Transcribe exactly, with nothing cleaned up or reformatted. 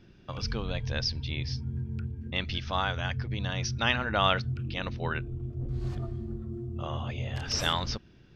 Oh, let's go back to S M Gs. M P five, that could be nice. nine hundred dollars, can't afford it. Oh yeah, sounds.